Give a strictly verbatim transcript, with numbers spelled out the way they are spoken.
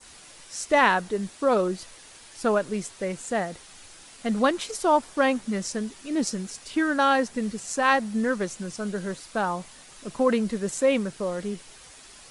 stabbed and froze, so at least they said. And when she saw frankness and innocence tyrannized into sad nervousness under her spell, according to the same authority,